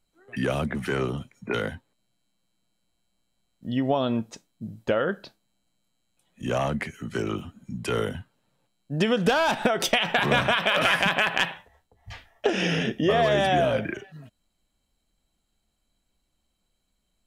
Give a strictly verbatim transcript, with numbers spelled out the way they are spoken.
Jag vill dö. You want dirt? Jag vill dö. Du vill dö? Okej. Yeah.